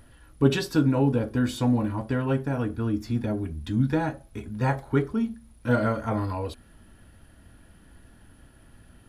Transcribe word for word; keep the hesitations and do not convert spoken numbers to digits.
But just to know that there's someone out there like that, like Billy T, that would do that that quickly, uh, I don't know.